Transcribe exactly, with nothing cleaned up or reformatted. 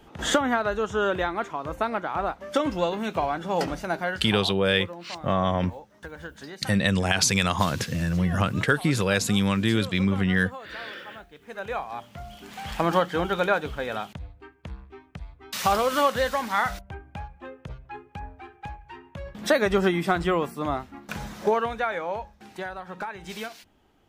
剩下的就是两个炒的，三个炸的。蒸煮的东西搞完之后，我们现在开始。Mosquitoes away, um, and and lasting in a hunt. And when you're hunting turkeys, the last thing you want to do is be moving your. 给配的料啊，他们说只用这个料就可以了。炒熟之后直接装盘。这个就是鱼香鸡肉丝吗？锅中加油，接着倒是咖喱鸡丁。